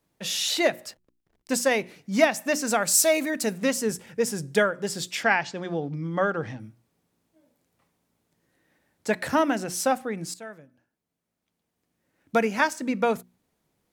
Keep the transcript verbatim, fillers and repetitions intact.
a shift to say, yes, this is our Savior, to this is, this is dirt, this is trash, then we will murder him. To come as a suffering servant. But he has to be both